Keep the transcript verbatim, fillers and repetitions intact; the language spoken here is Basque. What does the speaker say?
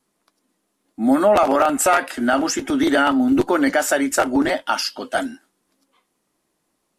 Monolaborantzak nagusitu dira munduko nekazaritza gune askotan.